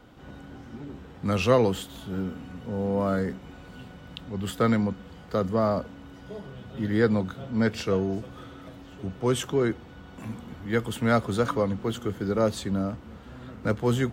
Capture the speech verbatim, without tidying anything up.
Nažalost, ovaj, odustanemo ta dva ili jednog meča u, u Poljskoj. Iako smo jako zahvalni Poljskoj federaciji na, na pozivu